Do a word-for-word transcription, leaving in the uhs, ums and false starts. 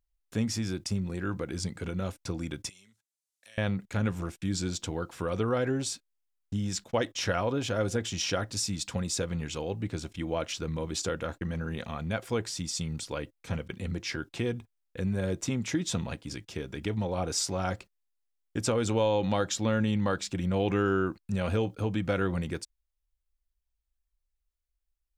thinks he's a team leader but isn't good enough to lead a team and kind of refuses to work for other riders. He's quite childish. I was actually shocked to see he's twenty-seven years old, because if you watch the Movistar documentary on Netflix, he seems like kind of an immature kid, and the team treats him like he's a kid. They give him a lot of slack. It's always, well, Marc's learning, Marc's getting older. You know, he'll he'll be better when he gets